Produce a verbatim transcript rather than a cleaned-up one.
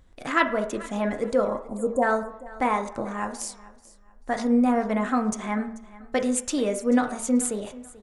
It had waited for him at the door of the dull, bare little house, but had never been a home to him. But his tears were not let him see it.